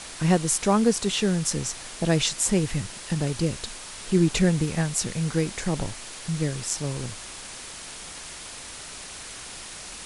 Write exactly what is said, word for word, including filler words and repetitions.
I had the strongest assurances that I should save him, and I did. He returned the answer in great trouble, and very slowly.